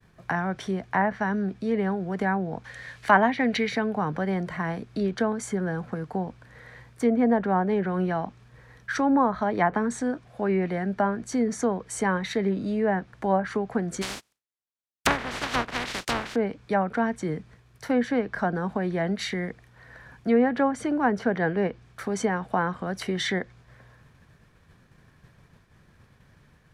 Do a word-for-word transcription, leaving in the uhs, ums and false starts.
L P F M 一零五点五，法拉盛之声广播电台一周新闻回顾。今天的主要内容有：舒默和亚当斯呼吁联邦尽速向市立医院拨纾困金。二十四号开始报税要抓紧，退税可能会延迟。纽约州新冠确诊率出现缓和趋势。